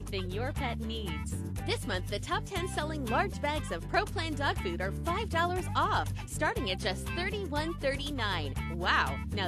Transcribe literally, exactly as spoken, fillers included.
Everything your pet needs. This month, the top ten selling large bags of Pro Plan dog food are five dollars off, starting at just thirty-one thirty-nine. Wow! Now